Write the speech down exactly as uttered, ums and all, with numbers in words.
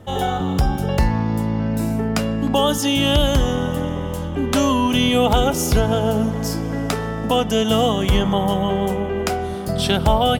بازی دوری و حسرت با دلای ما چه ها